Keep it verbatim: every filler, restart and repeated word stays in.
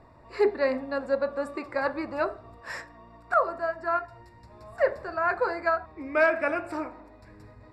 इब्राहिम नाल जबरदस्ती कर भी दियो तो ओदा अंजाम सिर्फ तलाक होएगा। मैं गलत था,